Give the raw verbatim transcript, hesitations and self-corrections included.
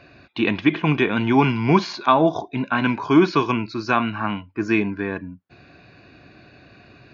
Die Entwicklung der Union muss auch in einem größeren Zusammenhang gesehen werden.